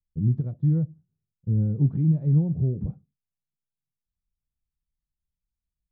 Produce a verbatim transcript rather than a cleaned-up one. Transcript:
literatuur uh, Oekraïne enorm geholpen.